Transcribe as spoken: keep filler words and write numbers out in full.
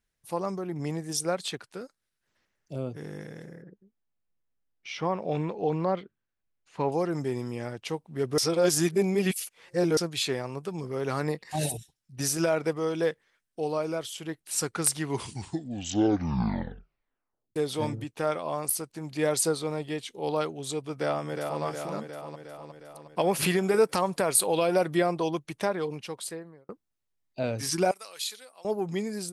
falan böyle mini diziler çıktı. Evet. Ee, Şu an on, onlar favorim benim ya. Çok ya böyle sıra izledin mi el bir şey, anladın mı? Böyle hani Aynen. dizilerde böyle olaylar sürekli sakız gibi uzar ya. Sezon Evet. biter, ansatayım diğer sezona geç, olay uzadı, devam et falan filan. Ama filmde de tam tersi, olaylar bir anda olup biter ya, onu çok sevmiyorum. Evet. Dizilerde aşırı, ama bu mini dizi